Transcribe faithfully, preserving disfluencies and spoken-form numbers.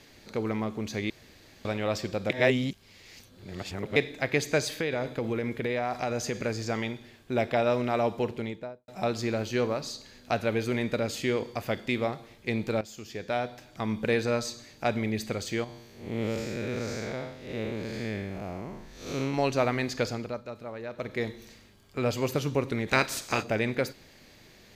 que volem aconseguir a la ciutat de Gai. Aquesta esfera que volem crear ha de ser precisament la que ha de donar l'oportunitat als i les joves a través d'una interacció efectiva entre societat, empreses, administració. Molts elements que s'han de treballar perquè les vostres oportunitats, el talent que